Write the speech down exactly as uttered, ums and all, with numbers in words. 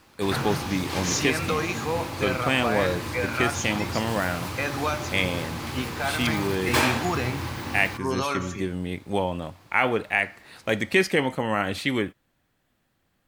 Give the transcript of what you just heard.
it was supposed to be on the Kiss cam. So the plan was the Kiss cam would come around and she would act as if she was giving me, well, no, I would act like the Kiss cam would come around and she would